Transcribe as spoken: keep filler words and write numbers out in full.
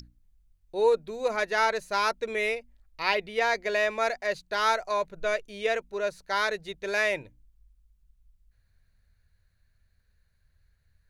ओ दू हजार सातमे idea glamour star of the year पुरस्कार जितलनि।